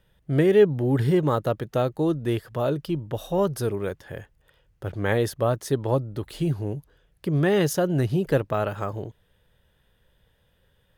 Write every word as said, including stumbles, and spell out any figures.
मेरे बूढ़े माता पिता को देखभाल की बहुत ज़रूरत है पर मैं इस बात से बहुत दुखी हूँ कि मैं ऐसा नहीं कर पा रहा हूँ।